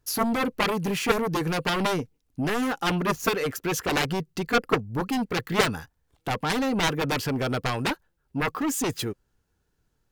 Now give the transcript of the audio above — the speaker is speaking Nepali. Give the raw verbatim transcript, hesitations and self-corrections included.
सुन्दर परिदृश्यहरू देख्न पाउने नयाँ अमृतसर एक्सप्रेसका लागि टिकटको बुकिङ प्रक्रियामा तपाईँलाई मार्गदर्शन गर्न पाउँदा म खुसी छु।